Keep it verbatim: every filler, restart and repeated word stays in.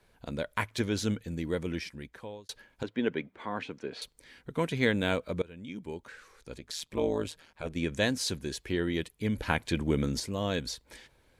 and their activism in the revolutionary cause has been a big part of this. We're going to hear now about a new book that explores how the events of this period impacted women's lives.